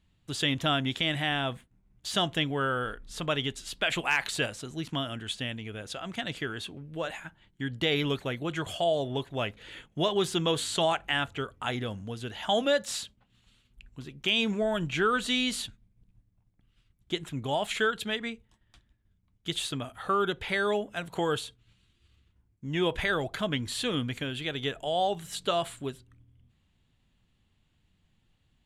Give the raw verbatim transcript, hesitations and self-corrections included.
At the same time, you can't have something where somebody gets special access, at least my understanding of that. So I'm kind of curious what your day looked like. What your haul looked like? What was the most sought after item? Was it helmets? Was it game-worn jerseys? Getting some golf shirts, maybe? Get you some uh, herd apparel. And, of course, new apparel coming soon because you got to get all the stuff with